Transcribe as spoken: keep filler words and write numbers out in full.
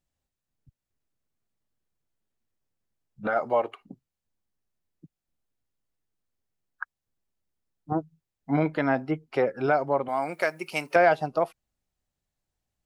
لا برضو. ممكن اديك، لا برضو ممكن اديك هنتاي عشان توفر.